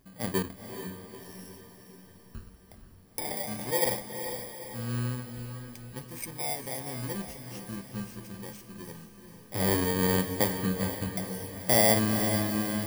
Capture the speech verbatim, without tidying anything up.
So. Hm, möchtest du mal deine Blümchenspielkünste zum Beispiel? Ähm,